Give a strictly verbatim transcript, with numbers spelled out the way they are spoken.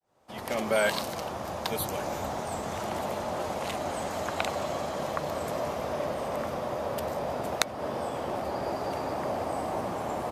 You come back this way.